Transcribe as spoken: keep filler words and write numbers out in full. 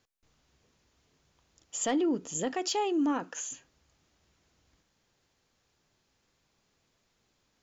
салют закачай макс